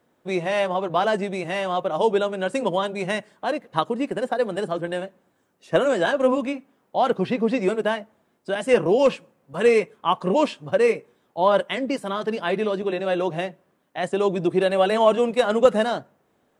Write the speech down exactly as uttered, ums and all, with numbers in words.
भी हैं, वहां पर बालाजी भी हैं, वहां पर अहोबिलम में नरसिंह भगवान भी हैं। अरे ठाकुर जी कितने सारे मंदिर साउथ इंडिया में, शरण में जाएं प्रभु की और खुशी खुशी जीवन बिताएं। तो ऐसे रोष भरे, आक्रोश भरे और एंटी सनातनी आइडियोलॉजी को लेने वाले लोग हैं, ऐसे लोग भी दुखी रहने वाले हैं। और जो उनके अनुगत है ना,